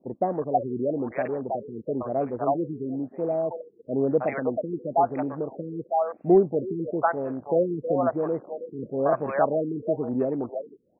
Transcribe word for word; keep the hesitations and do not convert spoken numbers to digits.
Portamos a la seguridad alimentaria del departamento de Risaralda. Son dieciséis mil toneladas a nivel departamental, catorce mil mercados muy importantes con todas las condiciones para poder aportar realmente seguridad alimentaria.